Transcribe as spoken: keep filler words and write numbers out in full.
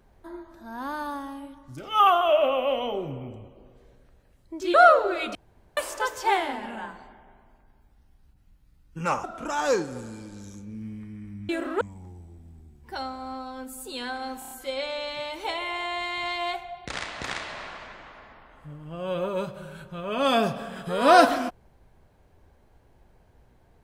Heart. Zone. Di lui di questa terra. No, prego. Conscience. Ah, ah, ah.